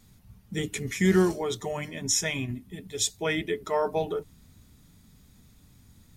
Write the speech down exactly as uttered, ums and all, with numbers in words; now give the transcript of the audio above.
The computer was going insane; it displayed garbled